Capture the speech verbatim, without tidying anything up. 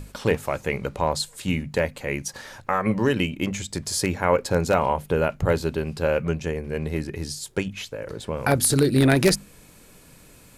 cliff, I think, the past few decades. I'm really interested to see how it turns out after that President uh, Moon Jae-in and his, his speech there as well. Absolutely, and I guess